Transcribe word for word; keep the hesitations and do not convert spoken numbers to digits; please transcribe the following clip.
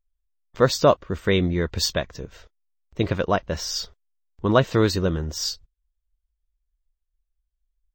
First up, reframe your perspective. Think of it like this. When life throws you lemons,